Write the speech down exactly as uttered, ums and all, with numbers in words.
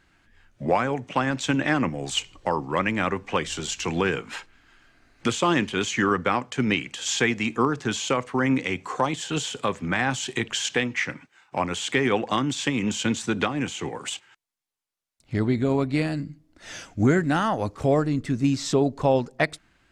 Wild plants and animals are running out of places to live. The scientists you're about to meet say the Earth is suffering a crisis of mass extinction on a scale unseen since the dinosaurs. Here we go again. We're now, according to these so-called experts,